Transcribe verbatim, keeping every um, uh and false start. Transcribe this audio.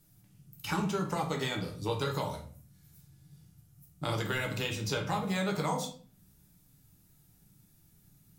Counter-propaganda is what they're calling. Uh, the grant application said propaganda can also